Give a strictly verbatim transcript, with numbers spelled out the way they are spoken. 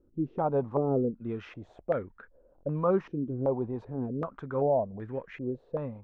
He shuddered violently as she spoke, and motioned to her with his hand not to go on with what she was saying.